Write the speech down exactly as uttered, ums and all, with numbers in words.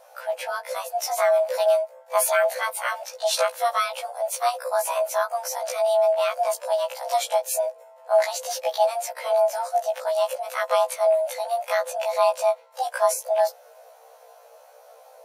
Kulturkreisen zusammenbringen. Das Landratsamt, die Stadtverwaltung und zwei große Entsorgungsunternehmen werden das Projekt unterstützen. Um richtig beginnen zu können, suchen die Projektmitarbeiter nun dringend Gartengeräte, die kostenlos